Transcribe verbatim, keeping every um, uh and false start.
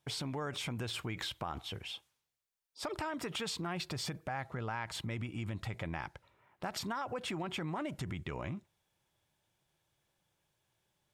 some words from this week's sponsors. Sometimes it's just nice to sit back, relax, maybe even take a nap. That's not what you want your money to be doing.